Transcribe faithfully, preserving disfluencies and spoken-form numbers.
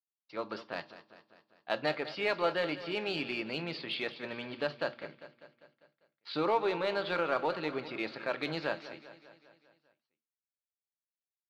хотел бы стать. Однако все обладали теми или иными существенными недостатками. Суровые менеджеры работали в интересах организации.